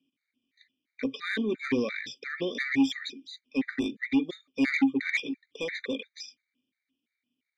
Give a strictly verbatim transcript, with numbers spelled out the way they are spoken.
The plan would realize data and resources, including labor and information tax credits.